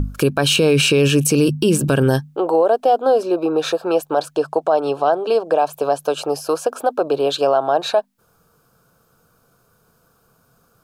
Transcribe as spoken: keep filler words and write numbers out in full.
скрепощающая жителей Истборна. Город и одно из любимейших мест морских купаний в Англии в графстве Восточный Суссекс на побережье Ла-Манша